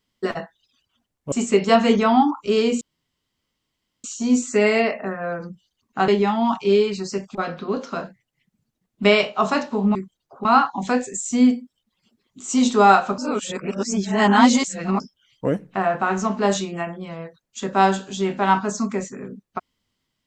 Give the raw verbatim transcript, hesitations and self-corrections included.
si c'est bienveillant et si c'est euh, bienveillant et je sais quoi d'autre. Mais en fait, pour moi, quoi, en fait, si si je dois, enfin, je, si je fais un injuste, Oui. euh, par exemple, là, j'ai une amie, euh, je sais pas, j'ai pas l'impression qu'elle, se-